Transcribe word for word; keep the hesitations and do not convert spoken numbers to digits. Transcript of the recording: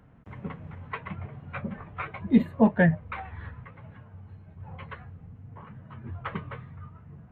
It's okay.